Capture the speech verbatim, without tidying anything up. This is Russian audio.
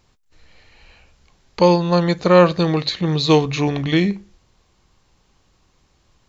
полнометражный мультфильм зов джунглей